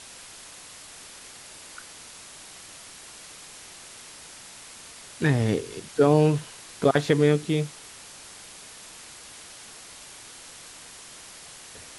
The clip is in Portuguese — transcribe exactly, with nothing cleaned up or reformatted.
É, então, tu acha meio que.